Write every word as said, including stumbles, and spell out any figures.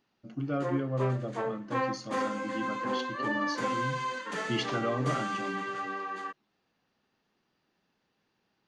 پول در بیاورند و با اندکی سازندگی و تشریک مسئولین بیشتر آن را انجام بدهند.